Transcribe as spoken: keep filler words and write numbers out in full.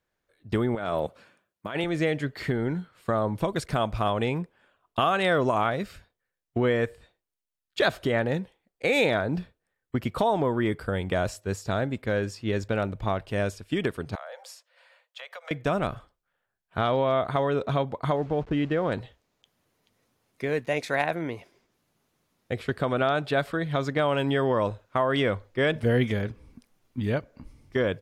Doing well. My name is Andrew Kuhn from Focus Compounding, on air live with Geoff Gannon, and we could call him a reoccurring guest this time because he has been on the podcast a few different times. Jacob McDonough. How uh, how are how how are both of you doing? Good. Thanks for having me. Thanks for coming on, Jeffrey. How's it going in your world? How are you? Good. Very good. Yep. Good.